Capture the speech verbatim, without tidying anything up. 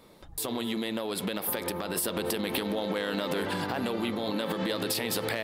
Someone you may know has been affected by this epidemic in one way or another. I know we won't never be able to change the past.